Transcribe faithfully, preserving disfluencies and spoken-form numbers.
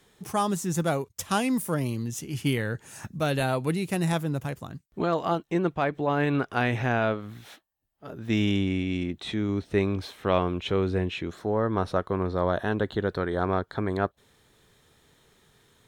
promises about time frames here, but uh, what do you kind of have in the pipeline? Well, uh, in the pipeline, I have the two things from Chōzenshu four, Masako Nozawa and Akira Toriyama, coming up.